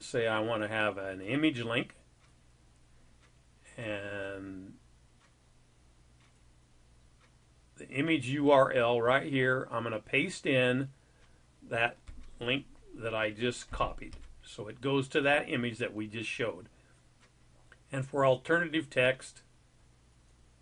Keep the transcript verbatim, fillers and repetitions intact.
say I want to have an image link, and the image U R L right here, I'm going to paste in that link that I just copied. So it goes to that image that we just showed. And for alternative text,